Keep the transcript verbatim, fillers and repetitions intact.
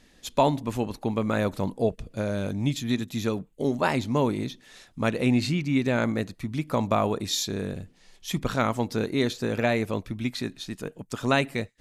Spand bijvoorbeeld komt bij mij ook dan op. Uh, niet zozeer dat die zo onwijs mooi is, maar de energie die je daar met het publiek kan bouwen is uh, super gaaf. Want de eerste rijen van het publiek zitten op de gelijke